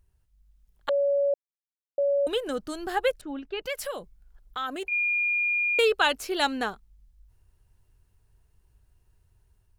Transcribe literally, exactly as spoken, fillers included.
তুমি নতুনভাবে চুল কেটেছো? আমি তো বুঝতেই পারছিলাম না!